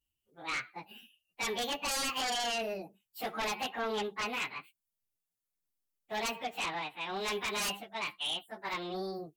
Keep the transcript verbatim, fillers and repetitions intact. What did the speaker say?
También está el chocolate con empanadas. ¿Tú lo has escuchado? Esa es una empanada de chocolate. Eso para mí